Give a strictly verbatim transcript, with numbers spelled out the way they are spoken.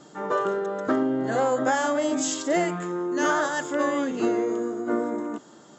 No bowing shtick, not for you.